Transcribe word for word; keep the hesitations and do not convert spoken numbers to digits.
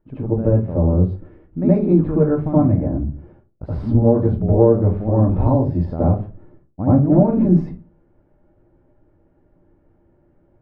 Triple bedfellows, making Twitter fun again. A smorgasbord of foreign policy stuff. Why, no one can see